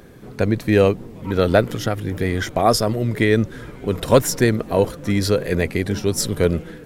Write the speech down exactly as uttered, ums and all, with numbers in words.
damit wir mit der landwirtschaftlichen Fläche sparsam umgehen und trotzdem auch diese energetisch nutzen können.